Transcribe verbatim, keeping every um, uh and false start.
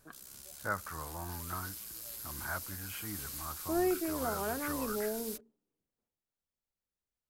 After a long night, I'm happy to see that my phone still has a charge.